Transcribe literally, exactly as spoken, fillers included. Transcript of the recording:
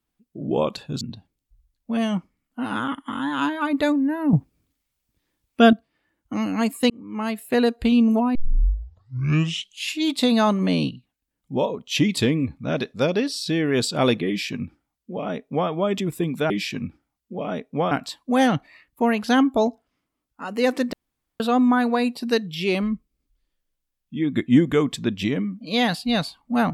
What has... Well, I, I, I don't know. But I think my Philippine wife is cheating on me. Whoa, cheating? That that is serious allegation. Why why why do you think that? Why what? Well, for example, uh, the other day I was on my way to the gym. You go, you go to the gym? Yes, yes. Well,